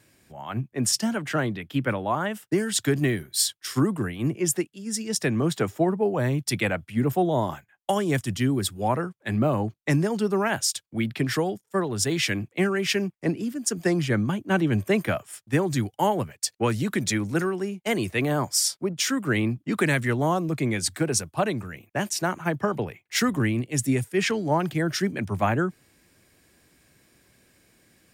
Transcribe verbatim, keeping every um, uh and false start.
on, instead of trying to keep it alive, there's good news. TruGreen is the easiest and most affordable way to get a beautiful lawn. All you have to do is water and mow, and they'll do the rest. Weed control, fertilization, aeration, and even some things you might not even think of. They'll do all of it, while you can do literally anything else. With TruGreen, you can have your lawn looking as good as a putting green. That's not hyperbole. TruGreen is the official lawn care treatment provider